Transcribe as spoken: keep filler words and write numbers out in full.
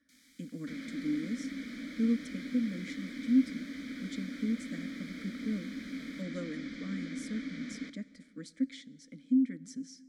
In order to do this, we will take the notion of duty, which includes that of goodwill, although implying certain subjective restrictions and hindrances.